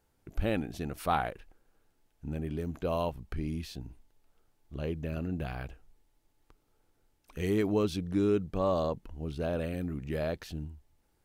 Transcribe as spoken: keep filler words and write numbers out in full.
dependents in a fight. And then he limped off a piece and laid down and died. It was a good pup, was that Andrew Jackson.